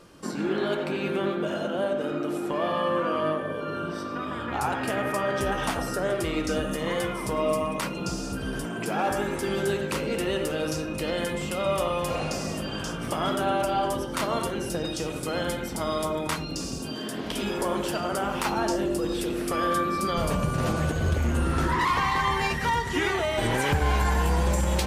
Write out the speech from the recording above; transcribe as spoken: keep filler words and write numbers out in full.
You look even better than the photos. I can't find your house, send me the info. Driving through the gated residential. Found out I was coming, sent your friends home. Keep on trying to hide it, but your friends know. I only called you in time.